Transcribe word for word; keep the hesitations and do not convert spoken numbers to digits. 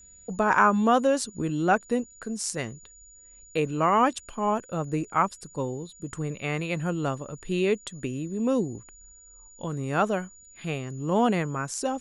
By our mother's reluctant consent, a large part of the obstacles between Annie and her lover appeared to be removed. On the other hand, Lorna and myself